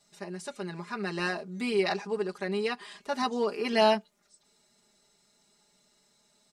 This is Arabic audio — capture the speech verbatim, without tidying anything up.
فإن السفن المحملة بالحبوب الأوكرانية تذهب إلى